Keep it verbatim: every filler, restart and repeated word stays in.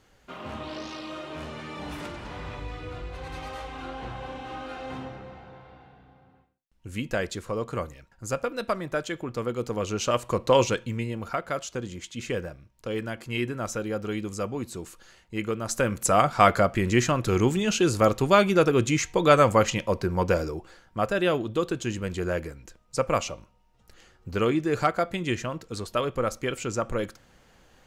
Witajcie w Holokronie. Zapewne pamiętacie kultowego towarzysza w Kotorze imieniem H K czterdzieści siedem. To jednak nie jedyna seria droidów zabójców. Jego następca, H K pięćdziesiąt, również jest wart uwagi, dlatego dziś pogadam właśnie o tym modelu. Materiał dotyczyć będzie legend. Zapraszam. Droidy H K pięćdziesiąt zostały po raz pierwszy zaprojektowane